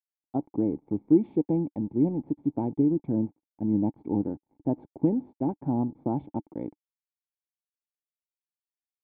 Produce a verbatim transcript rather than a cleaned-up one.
Upgrade for free shipping and three hundred sixty-five day returns on your next order. That's quince dot com slash upgrade.